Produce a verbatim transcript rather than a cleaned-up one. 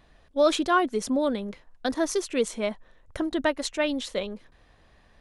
Well, she died this morning, and her sister is here, come to beg a strange thing.